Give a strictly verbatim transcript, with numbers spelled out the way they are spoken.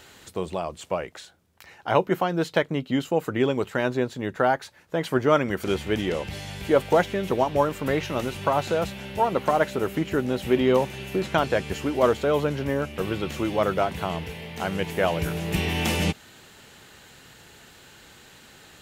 those loud spikes. I hope you find this technique useful for dealing with transients in your tracks. Thanks for joining me for this video. If you have questions or want more information on this process or on the products that are featured in this video, please contact your Sweetwater sales engineer or visit sweetwater dot com. I'm Mitch Gallagher.